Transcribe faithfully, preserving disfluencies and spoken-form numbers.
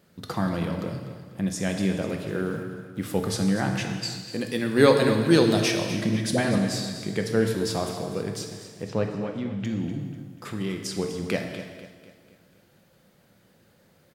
karma yoga, and it's the idea that like you're you focus on your actions in, in a real in a real nutshell. You can expand on this; it gets very philosophical, but it's it's like what you do creates what you get.